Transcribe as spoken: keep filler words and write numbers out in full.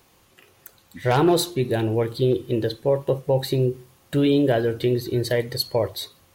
Ramos began working in the sport of boxing doing other things inside the sports.